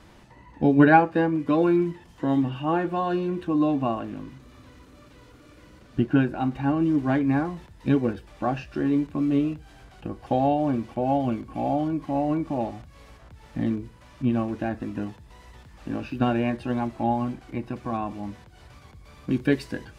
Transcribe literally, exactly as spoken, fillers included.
or without them going from high volume to low volume. Because I'm telling you right now, it was frustrating for me to call and call and call and call and call. And you know what that can do. You know, she's not answering, I'm calling, it's a problem. We fixed it.